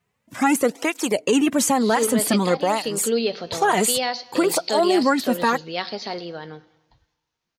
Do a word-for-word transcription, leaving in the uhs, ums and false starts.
Priced at fifty to eighty percent less than similar brands. Plus, Quince only works with back... viajes al Líbano.